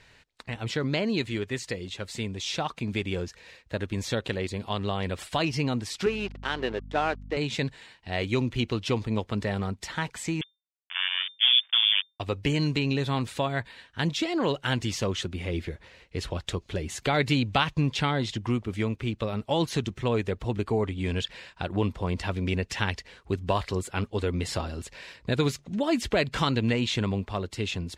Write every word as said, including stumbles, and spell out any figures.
I'm sure many of you at this stage have seen the shocking videos that have been circulating online of fighting on the street and in a dart station, uh, young people jumping up and down on taxis, of a bin being lit on fire, and general antisocial behaviour is what took place. Gardaí baton charged a group of young people and also deployed their public order unit at one point, having been attacked with bottles and other missiles. Now, there was widespread condemnation among politicians,